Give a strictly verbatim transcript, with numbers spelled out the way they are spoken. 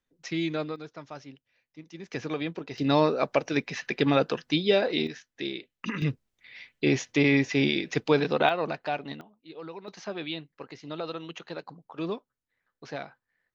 Sí, no, no, no es tan fácil. Tien- Tienes que hacerlo bien porque si no, aparte de que se te quema la tortilla, este, este, se, se puede dorar o la carne, ¿no? Y, o luego no te sabe bien, porque si no la doran mucho queda como crudo. O sea,